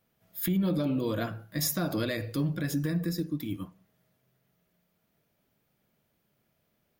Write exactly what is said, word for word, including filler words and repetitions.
Fino ad allora è stato eletto un presidente esecutivo.